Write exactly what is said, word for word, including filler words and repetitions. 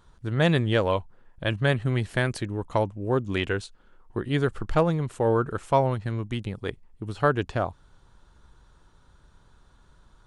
The men in yellow, and men whom he fancied were called ward leaders, were either propelling him forward or following him obediently. It was hard to tell.